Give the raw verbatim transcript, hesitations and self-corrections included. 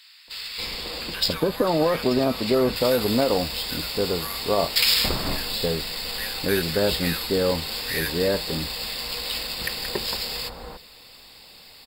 If this don't work, we're going to have to go try the metal instead of rock, because maybe the bathroom scale is reacting.